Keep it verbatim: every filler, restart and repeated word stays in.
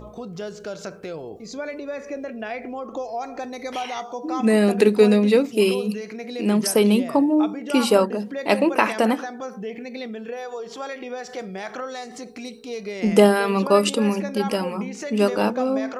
खुद जज कर सकते हो। इस वाले डिवाइस के अंदर नाइट मोड को ऑन करने के बाद आपको Não, Truco, eu não joguei. Não sei nem como que joga. É com carta, né? देखने के लिए मिल रहे हैं वो इस वाले डिवाइस के मैक्रो लेंस से क्लिक किए गए हैं। Dama, gosto muito de dama. Jogava